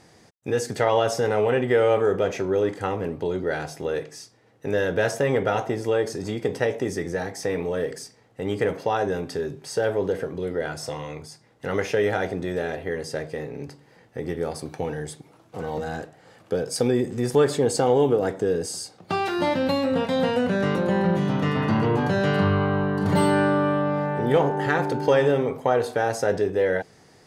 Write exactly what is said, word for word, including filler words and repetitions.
In this guitar lesson, I wanted to go over a bunch of really common bluegrass licks. And the best thing about these licks is you can take these exact same licks and you can apply them to several different bluegrass songs. And I'm going to show you how I can do that here in a second and give you all some pointers on all that. But some of the, these licks are going to sound a little bit like this. And you don't have to play them quite as fast as I did there.